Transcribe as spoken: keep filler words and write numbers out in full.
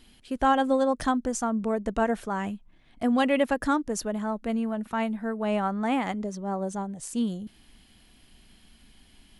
She thought of the little compass on board the Butterfly, and wondered if a compass would help anyone find her way on land as well as on the sea.